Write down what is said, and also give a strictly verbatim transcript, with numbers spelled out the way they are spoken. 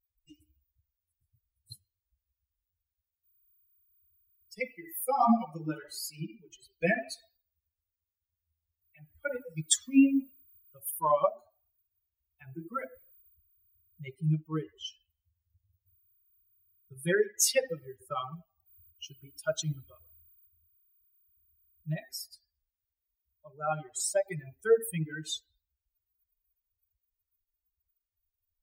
Take your thumb of the letter C, which is bent, and put it between the frog and the grip, making a bridge. The very tip of your thumb should be touching the bow. Next, allow your second and third fingers